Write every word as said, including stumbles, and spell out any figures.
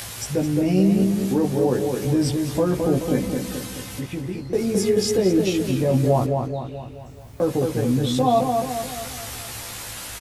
It's the main reward, this purple thing. If you beat the easier stage, you get one. Purple thing. You saw